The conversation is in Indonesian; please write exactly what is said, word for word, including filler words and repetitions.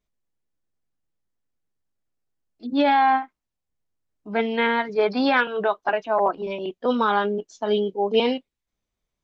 Iya, benar. Jadi yang dokter cowoknya itu malah selingkuhin